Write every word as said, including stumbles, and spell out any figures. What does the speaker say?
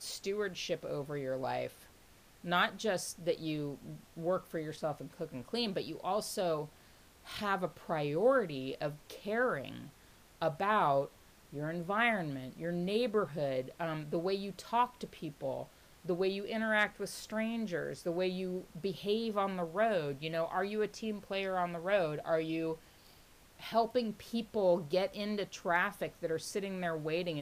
stewardship over your life. Not just that you work for yourself and cook and clean, but you also have a priority of caring about your environment, your neighborhood, um, the way you talk to people, the way you interact with strangers, the way you behave on the road. You know, are you a team player on the road? Are you helping people get into traffic that are sitting there waiting